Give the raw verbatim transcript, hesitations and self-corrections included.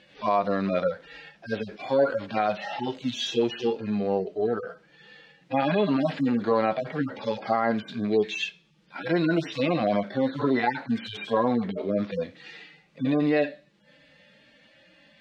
father and mother as a part of God's healthy social and moral order. Now, I know in my family growing up, I've heard of times in which I didn't understand why my parents were reacting so strongly about one thing. And then yet,